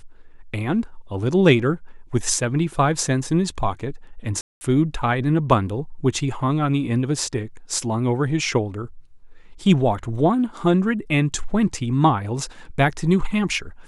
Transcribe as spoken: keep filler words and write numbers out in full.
And, a little later, with seventy-five cents in his pocket and some food tied in a bundle, which he hung on the end of a stick slung over his shoulder, he walked one hundred twenty miles back to New Hampshire